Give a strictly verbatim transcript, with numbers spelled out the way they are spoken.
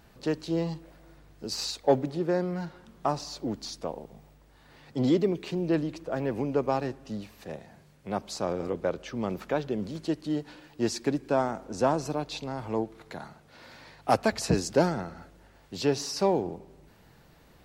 Děti s obdivem a s úctou. In jedem Kinde liegt eine wunderbare Tiefe, napsal Robert Schumann. V každém dítěti je skrytá zázračná hloubka. A tak se zdá, že jsou